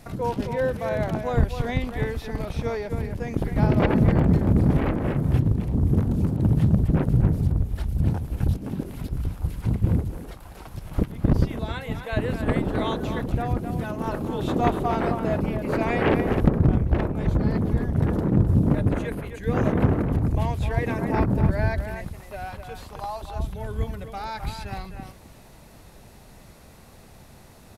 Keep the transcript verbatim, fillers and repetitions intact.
Over here by our Polaris Rangers, and we'll show you a few things we got over here. You can see Lonnie's got his Ranger all tricked out. He's got a lot of cool stuff on it that he designed. Um, he's got a nice rack here. Got the Jiffy drill that mounts right on top of the rack, and it uh, just allows us more room in the box. Um,